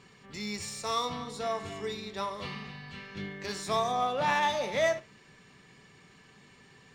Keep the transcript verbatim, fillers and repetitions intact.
these songs of freedom, 'cause all I ever